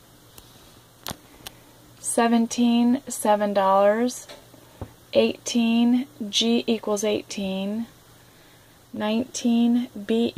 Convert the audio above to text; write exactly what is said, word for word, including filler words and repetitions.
seventeen, seven dollars. eighteen, G equals eighteen. nineteen, B